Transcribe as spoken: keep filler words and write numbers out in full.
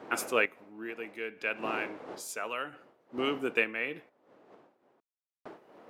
That's the like really good deadline seller move that they made.